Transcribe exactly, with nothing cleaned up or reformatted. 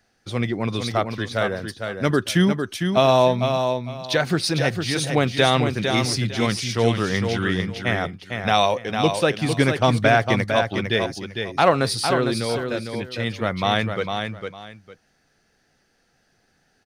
just want to get one of those top three tight ends. Number two, number two, um, um, Jefferson, Jefferson had just had went just down went with an A C joint shoulder injury in camp. Now it now, looks like he's going to come back in a couple of days. I don't necessarily know if that's going to change my mind, but